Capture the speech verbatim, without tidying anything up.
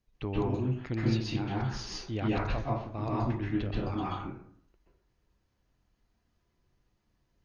Dort können Sie nachts Jagd auf Warmblüter machen.